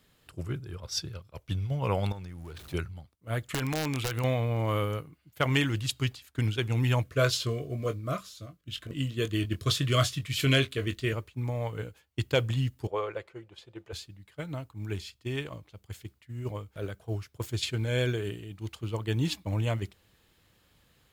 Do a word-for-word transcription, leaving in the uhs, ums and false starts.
trouvé d'ailleurs assez rapidement. Alors on en est où actuellement ? Actuellement, nous avions euh, fermé le dispositif que nous avions mis en place au, au mois de mars, hein, puisqu'il y a des, des procédures institutionnelles qui avaient été rapidement euh, établies pour euh, l'accueil de ces déplacés d'Ukraine, hein, comme vous l'avez cité, entre la préfecture, euh, la Croix-Rouge professionnelle et, et d'autres organismes en lien avec